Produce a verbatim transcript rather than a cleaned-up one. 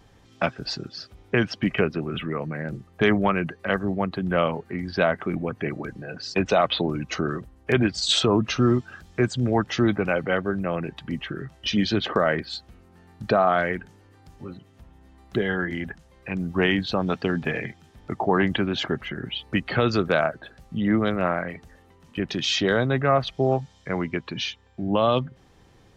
Ephesus. It's because it was real, man. They wanted everyone to know exactly what they witnessed. It's absolutely true. It is so true. It's more true than I've ever known it to be true. Jesus Christ died, was buried, and raised on the third day, according to the scriptures. Because of that, you and I get to share in the gospel, and we get to sh- love